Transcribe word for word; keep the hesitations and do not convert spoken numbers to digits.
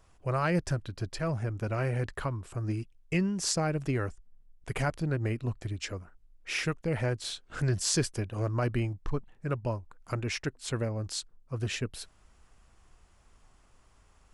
When I attempted to tell him that I had come from the inside of the earth, the captain and mate looked at each other, shook their heads, and insisted on my being put in a bunk under strict surveillance of the ship's